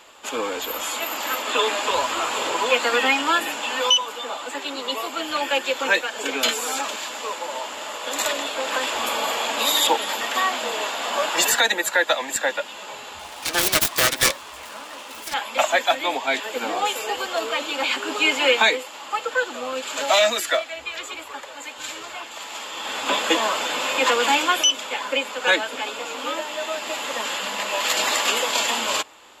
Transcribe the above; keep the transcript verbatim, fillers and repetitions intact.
お願いします。ちょっとありがとうございます。お先ににこぶんのお会計ポイントからしてます。そう見つかえた見つかえた見つかえた。今ちょっとあれではい、あ、どうも、はい、もういっこぶんのお会計がひゃくきゅうじゅうえんです。はい、ポイントカードもう一度。あ、そうですか。いただいてよろしいですか。申し訳ありません。はい、ありがとうございます。じゃあクレジットカードお預かりいたします。はい